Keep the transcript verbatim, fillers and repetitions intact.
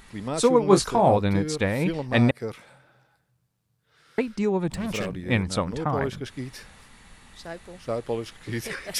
So it was called in its day, and a great deal of attention in its own time. Zuidpool is geschied.